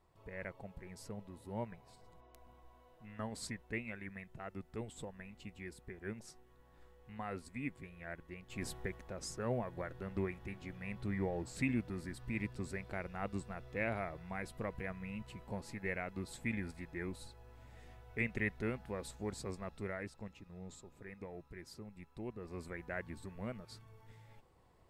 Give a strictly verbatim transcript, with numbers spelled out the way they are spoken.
para a compreensão dos homens, não se têm alimentado tão somente de esperança, mas vivem em ardente expectação, aguardando o entendimento e o auxílio dos espíritos encarnados na terra, mais propriamente considerados filhos de Deus. Entretanto, as forças naturais continuam sofrendo a opressão de todas as vaidades humanas,